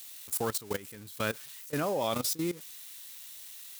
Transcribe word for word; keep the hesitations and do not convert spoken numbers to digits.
Force Awakens, but in all honesty,